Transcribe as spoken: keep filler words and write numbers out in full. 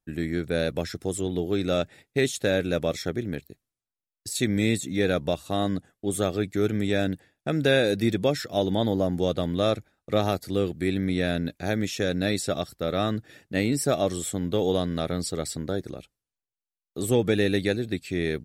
lüyü və başı pozulluğu ilə heç tərlə barışa bilmirdi. Simic, yerə baxan, uzağı görməyən, həm də dirbaş alman olan bu adamlar rahatlıq bilməyən, həmişə nə isə axtaran, nəyinsə arzusunda olanların sırasındaydılar. Zobelə elə gəlirdi ki,